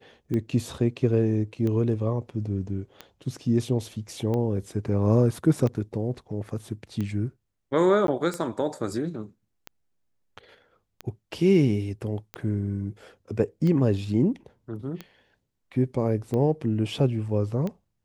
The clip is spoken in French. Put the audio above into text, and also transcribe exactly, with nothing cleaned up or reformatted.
euh, qui serait, qui, ré- qui relèvera un peu de, de tout ce qui est science-fiction, et cetera. Est-ce que ça te tente qu'on fasse ce petit jeu? Ouais, ouais, en vrai, ça me tente, vas-y. Ok, donc euh, ben, imagine Mhm. que par exemple le chat du voisin